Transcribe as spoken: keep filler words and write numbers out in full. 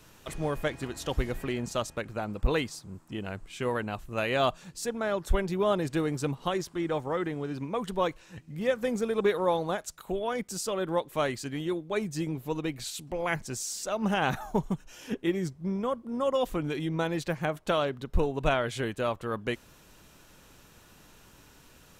much more effective at stopping a fleeing suspect than the police. And, you know, sure enough, they are. Simmail twenty-one is doing some high-speed off-roading with his motorbike. Get things a little bit wrong. That's quite a solid rock face, and you're waiting for the big splatter. Somehow, it is not not often that you manage to have time to pull the parachute after a big...